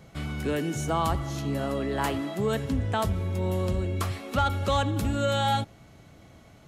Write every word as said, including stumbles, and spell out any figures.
Cơn gió chiều lạnh buốt tâm hồn và con đường